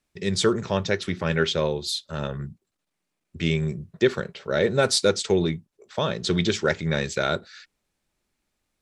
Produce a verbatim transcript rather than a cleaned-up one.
in certain contexts, we find ourselves um, being different, right? And that's that's totally fine. So we just recognize that.